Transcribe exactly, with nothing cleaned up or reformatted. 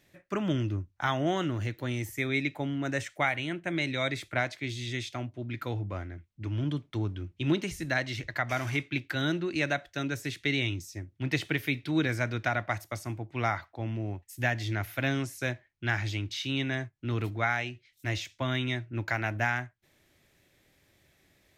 para o mundo. A ONU reconheceu ele como uma das quarenta melhores práticas de gestão pública urbana do mundo todo. E muitas cidades acabaram replicando e adaptando essa experiência. Muitas prefeituras adotaram a participação popular, como cidades na França, na Argentina, no Uruguai, na Espanha, no Canadá.